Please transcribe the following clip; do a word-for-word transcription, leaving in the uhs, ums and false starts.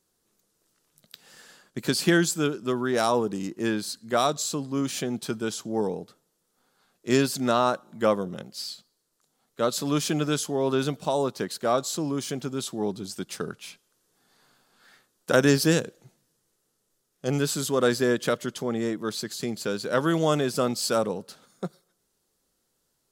Because here's the, the reality, is God's solution to this world is not governments. God's solution to this world isn't politics. God's solution to this world is the church. That is it. And this is what Isaiah chapter twenty-eight, verse sixteen says. Everyone is unsettled.